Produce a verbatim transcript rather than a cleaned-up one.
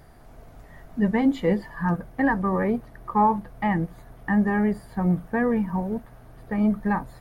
The benches have elaborate carved ends, and there is some very old stained glass.